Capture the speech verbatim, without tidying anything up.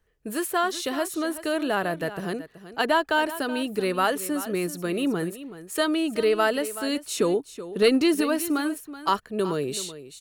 زٕ ساس شےٚ ہَس منٛز کٔر لارا دتہن اداکار سمی گریوال سنٛز میزبٲنی منٛز سمی گریوالَس سۭتۍ شو رینڈیزوسَس منٛز اکھ نمائش۔